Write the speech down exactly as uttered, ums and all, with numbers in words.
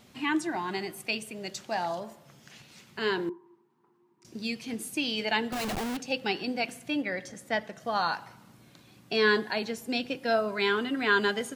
Hands are on and it's facing the twelve. Um, you can see that I'm going to only take my index finger to set the clock. And I just make it go round and round. Now this is